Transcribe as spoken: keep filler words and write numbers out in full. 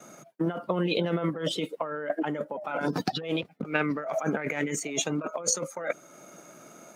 not only in a membership or ano po, parang joining a member of an organization, but also for